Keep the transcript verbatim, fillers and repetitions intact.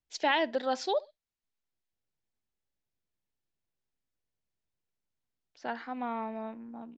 في عهد الرسول. بصراحة ما ما ما,